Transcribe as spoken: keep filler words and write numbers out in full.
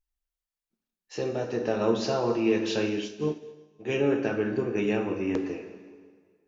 Zenbat eta gauza horiek saihestu, gero eta beldur gehiago diete.